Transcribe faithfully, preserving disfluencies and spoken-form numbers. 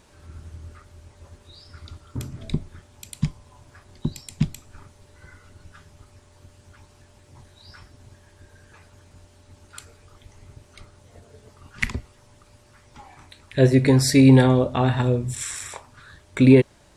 As you can see now, I have cleared